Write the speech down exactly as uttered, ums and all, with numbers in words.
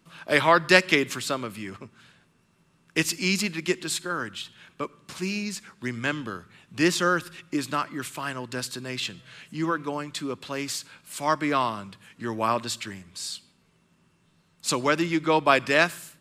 a hard decade for some of you. It's easy to get discouraged, but please remember, this earth is not your final destination. You are going to a place far beyond your wildest dreams. So whether you go by death